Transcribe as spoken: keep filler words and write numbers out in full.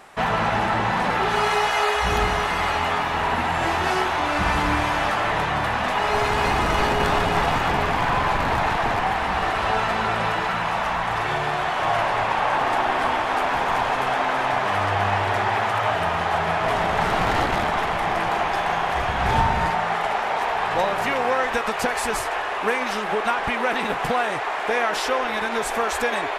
Texas Rangers would not be ready to play. They are showing it in this first inning.